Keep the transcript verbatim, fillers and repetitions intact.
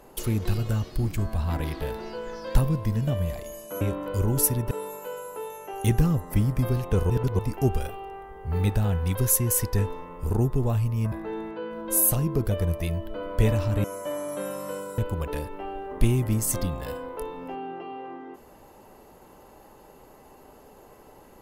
ශ්‍රී දලදා පූජෝපහාරයට තව දින නවයයි. ඒ රෝසිරිද එදා වීදිවලට රොබදි ඔබ මෙදා නිවසේ සිට රූපවාහිනියෙන් සයිබ ගගනතින් පෙරහරි කුමට පේවී සිටින්න.